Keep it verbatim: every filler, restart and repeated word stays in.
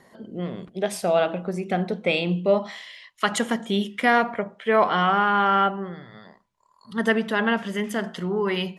Mhmm, da sola per così tanto tempo, faccio fatica proprio a mhmm, ad abituarmi alla presenza altrui.